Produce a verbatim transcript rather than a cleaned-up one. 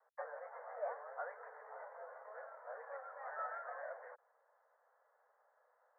Yeah. I think